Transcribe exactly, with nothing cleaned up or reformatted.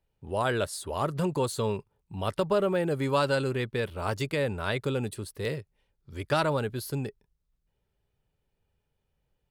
వాళ్ళ స్వార్థం కోసం మతపరమైన వివాదాలు రేపే రాజకీయ నాయకులను చూస్తే వికారం అనిపిస్తుంది.